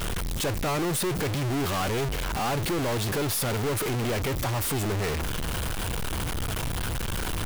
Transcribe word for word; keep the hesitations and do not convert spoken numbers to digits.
چٹانوں سے کٹی ہوئی غاریں آرکیولوجیکل سروے آف انڈیا کے تحفظ میں ہیں۔